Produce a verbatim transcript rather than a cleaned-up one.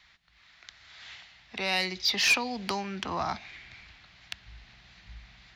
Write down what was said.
реалити шоу дом два